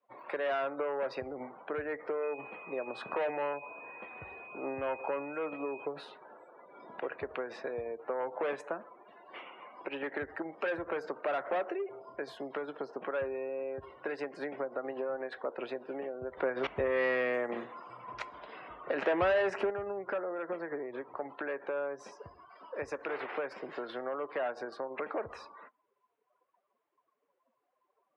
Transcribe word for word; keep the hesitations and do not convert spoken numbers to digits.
creando o haciendo un proyecto, digamos, cómodo, no con los lujos, porque pues eh, todo cuesta. Pero yo creo que un presupuesto para Quatri es un presupuesto por ahí de trescientos cincuenta millones, cuatrocientos millones de pesos. Eh, el tema es que uno nunca logra conseguir completa ese presupuesto, entonces uno lo que hace son recortes.